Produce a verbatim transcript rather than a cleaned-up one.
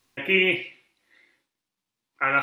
Aquí a la